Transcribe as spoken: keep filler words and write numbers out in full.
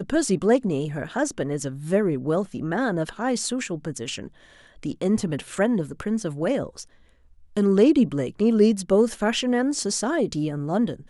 Percy Blakeney, her husband, is a very wealthy man of high social position, the intimate friend of the Prince of Wales, and Lady Blakeney leads both fashion and society in London.